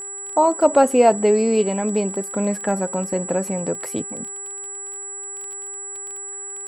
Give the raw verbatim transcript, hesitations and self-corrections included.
o capacidad de vivir en ambientes con escasa concentración de oxígeno.